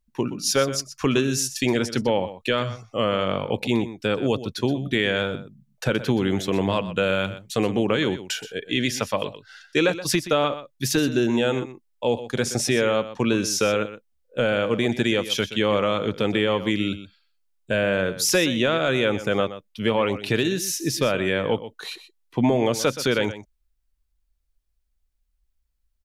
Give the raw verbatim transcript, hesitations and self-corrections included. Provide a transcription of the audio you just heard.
pol- svensk polis tvingades tillbaka uh, och inte återtog det territorium som de hade, som de borde ha gjort i vissa fall. Det är lätt att sitta vid sidlinjen och recensera poliser, uh, och det är inte det jag försöker göra, utan det jag vill uh, säga är egentligen att vi har en kris i Sverige, och på många sätt så är den